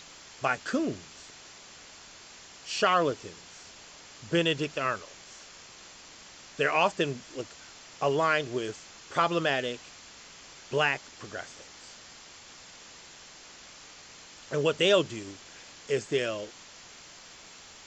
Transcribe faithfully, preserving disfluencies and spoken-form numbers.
by coons, charlatans, Benedict Arnolds. They're often like, aligned with problematic black progressives. And what they'll do is they'll